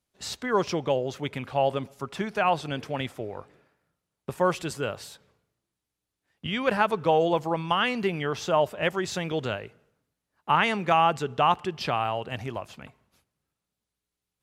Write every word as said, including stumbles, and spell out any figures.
spiritual goals, we can call them, for two thousand twenty-four. The first is this. You would have a goal of reminding yourself every single day, I am God's adopted child and He loves me.